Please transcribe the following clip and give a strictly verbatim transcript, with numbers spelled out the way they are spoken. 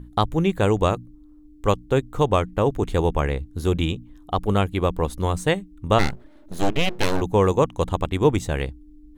আপুনি কাৰোবাক প্ৰত্যক্ষ বাৰ্তাও পঠিয়াব পাৰে যদি আপোনাৰ কিবা প্ৰশ্ন আছে বা যদি তেওঁলোকৰ লগত কথা পাতিব বিচাৰে।